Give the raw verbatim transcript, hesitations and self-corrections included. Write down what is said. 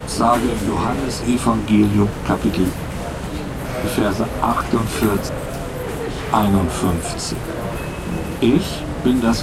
Sage im Johannesevangelium, Kapitel Verse achtundvierzig, einundfünfzig. Ich bin das